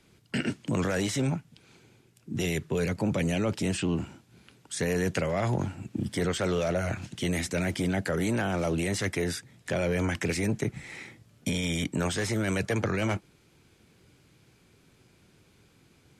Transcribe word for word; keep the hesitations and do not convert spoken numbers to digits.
honradísimo de poder acompañarlo aquí en su sede de trabajo. Y quiero saludar a quienes están aquí en la cabina, a la audiencia que es cada vez más creciente. Y no sé si me meten problemas.